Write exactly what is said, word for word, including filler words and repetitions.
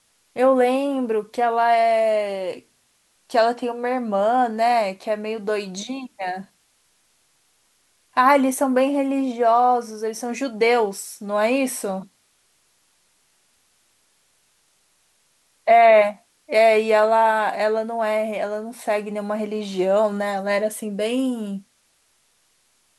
Eu lembro que ela é que ela tem uma irmã, né, que é meio doidinha. Ah, eles são bem religiosos, eles são judeus, não é isso? É, é, e ela ela não é, ela não segue nenhuma religião, né? Ela era assim bem